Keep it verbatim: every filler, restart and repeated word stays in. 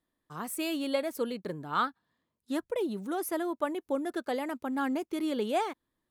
காசே இல்லன்னு சொல்லிட்டு இருந்தான், எப்படி இவ்ளோ செலவு பண்ணி பொண்ணுக்கு கல்யாணம் பண்ணான்னே தெரியலையே.